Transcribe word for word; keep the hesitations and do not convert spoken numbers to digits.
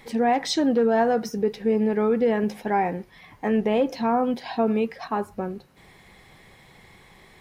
Attraction develops between Rudy and Fran, and they taunt her meek husband.